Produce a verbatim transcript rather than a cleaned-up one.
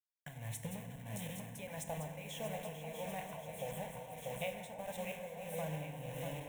Ανάστημα, ανάστημα και να σταματήσω να κυνηγούμε από εδώ. Ένιωσα πάρα πολύ φανή.